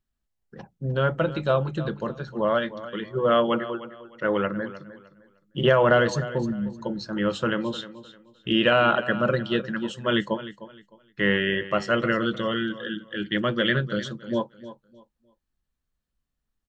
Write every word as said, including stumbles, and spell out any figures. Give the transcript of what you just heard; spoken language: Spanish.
No he practicado muchos deportes, jugaba en el colegio, jugaba voleibol regularmente. Y ahora a veces con, con mis amigos solemos ir a, acá en Barranquilla tenemos un malecón que pasa alrededor de todo el, el, el río Magdalena, entonces son como